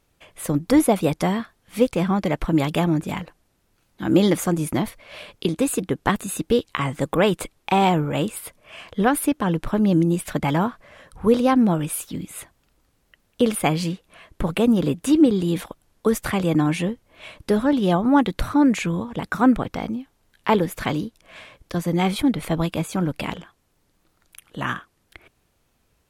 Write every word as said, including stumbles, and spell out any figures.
sont deux aviateurs vétérans de la Première Guerre mondiale. En mille neuf cent dix-neuf, ils décident de participer à The Great Air Race, lancé par le Premier ministre d'alors, William Morris Hughes. Il s'agit, pour gagner les dix mille livres australiennes en jeu, de relier en moins de trente jours la Grande-Bretagne à l'Australie dans un avion de fabrication locale. Là,